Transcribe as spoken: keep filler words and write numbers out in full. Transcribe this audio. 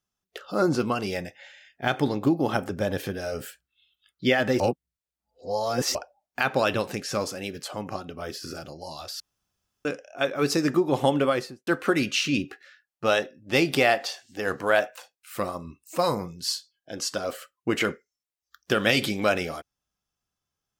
tons of money. And Apple and Google have the benefit of, yeah, they oh. loss. Apple, I don't think, sells any of its HomePod devices at a loss. I, I would say the Google Home devices, they're pretty cheap, but they get their breadth from phones and stuff, which are they're making money on.